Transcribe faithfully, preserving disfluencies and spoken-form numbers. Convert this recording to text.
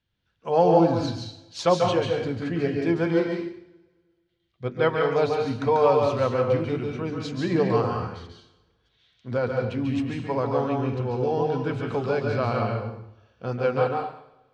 always subject to creativity, but nevertheless, because Rabbi Judah the Prince realized that the Jewish people are going into a long and difficult exile, and they're not